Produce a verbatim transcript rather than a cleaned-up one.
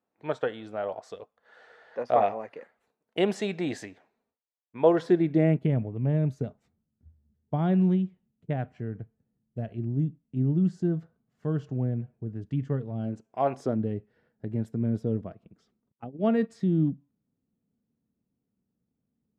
I'm going to start using that also. That's why uh, I like it. M C D C. Motor City Dan Campbell, the man himself, finally captured that elu- elusive first win with his Detroit Lions on Sunday against the Minnesota Vikings. I wanted to